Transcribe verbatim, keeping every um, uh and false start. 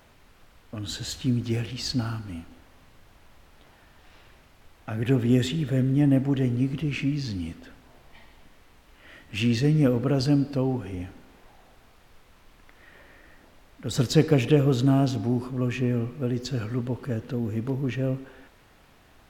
On se s tím dělí s námi. A kdo věří ve mně, nebude nikdy žíznit. Žízeň je obrazem touhy. Do srdce každého z nás Bůh vložil velice hluboké touhy. Bohužel